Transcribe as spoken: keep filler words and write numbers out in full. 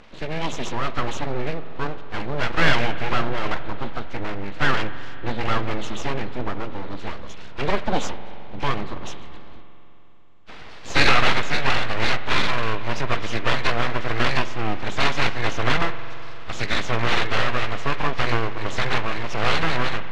Seguimos y se va a traducir muy bien con alguna rea o por alguna de las propuestas que me refieren desde la organización antiguamente de refuerzos. Andrés Cruz, con toda la información. Sí, la verdad que sí, bueno, también estamos muchos participantes van confirmando su presencia el fin de semana, así que eso es muy bien para nosotros, estamos conociendo por muchos años.